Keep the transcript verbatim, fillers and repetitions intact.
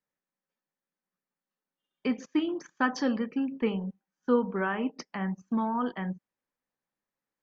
It seemed such a little thing, so bright and small and